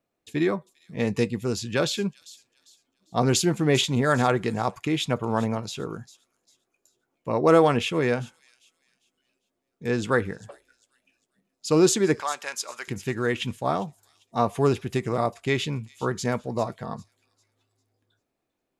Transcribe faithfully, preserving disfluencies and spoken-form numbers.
video, and thank you for the suggestion. Um, there's some information here on how to get an application up and running on a server. But what I want to show you is right here. So this would be the contents of the configuration file uh, for this particular application, for example dot com.